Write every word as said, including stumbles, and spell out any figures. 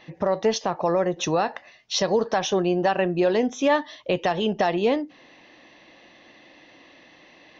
Protesta koloretsuak, segurtasun indarren biolentzia eta agintarien